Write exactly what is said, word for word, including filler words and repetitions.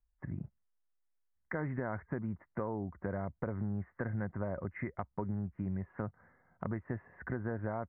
tajemství. Každá chce být tou, která první strhne tvé oči a podnítí mysl, aby ses skrze řád